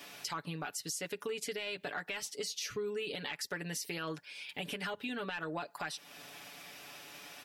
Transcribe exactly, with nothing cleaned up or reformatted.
talking about specifically today, but our guest is truly an expert in this field and can help you no matter what question